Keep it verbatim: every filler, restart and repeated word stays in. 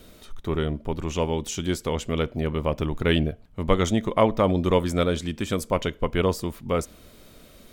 którym podróżował trzydziestoośmioletni obywatel Ukrainy. W bagażniku auta mundurowi znaleźli tysiąc paczek papierosów bez